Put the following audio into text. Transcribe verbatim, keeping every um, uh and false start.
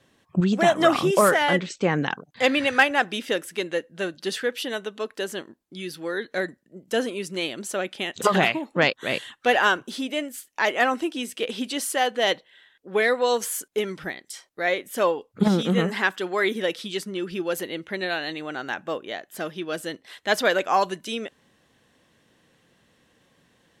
read well, that no, wrong he or said, understand that. I mean, it might not be Felix. Again, the, the description of the book doesn't use word or doesn't use names, so I can't tell. Okay, right, right. But um, he didn't, I, I don't think he's, he just said that werewolves imprint, right? So mm-hmm. he didn't have to worry. He like, he just knew he wasn't imprinted on anyone on that boat yet. So he wasn't, that's why like all the demon,